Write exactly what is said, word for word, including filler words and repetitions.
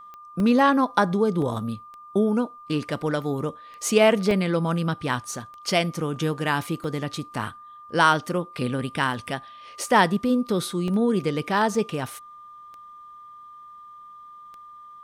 Milano ha due duomi. Uno, il capolavoro, si erge nell'omonima piazza, centro geografico della città. L'altro, che lo ricalca, sta dipinto sui muri delle case che affrontano